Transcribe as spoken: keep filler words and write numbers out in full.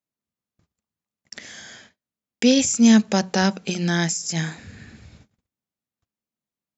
Песня Потап и Настя.